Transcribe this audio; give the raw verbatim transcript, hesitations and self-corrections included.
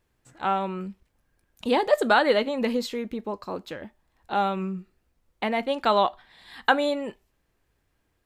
Um, yeah, that's about it. I think the history, people, culture. Um, and I think kalau, I mean,